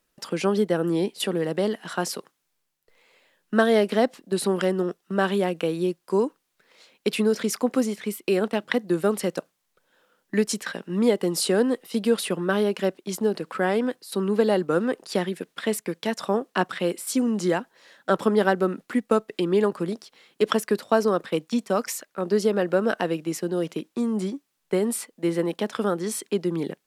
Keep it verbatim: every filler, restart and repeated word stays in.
janvier dernier sur le label Rasso. Maria Grepp, de son vrai nom Maria Gallego, est une autrice, compositrice et interprète de vingt-sept ans. Le titre « Mi Attention » figure sur Maria Grepp Is Not a Crime, son nouvel album qui arrive presque quatre ans après Si un dia, un premier album plus pop et mélancolique, et presque trois ans après Detox, un deuxième album avec des sonorités indie, dance des années quatre-vingt-dix et deux mille.